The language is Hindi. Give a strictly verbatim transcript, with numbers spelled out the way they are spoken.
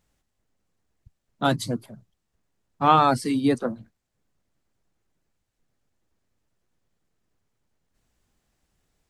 अच्छा अच्छा। हाँ सही, ये तो है।